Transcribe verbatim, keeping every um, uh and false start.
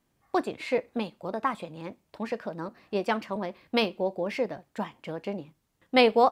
不仅是美国的大选年，同时可能也将成为美国国事的转折之年。美国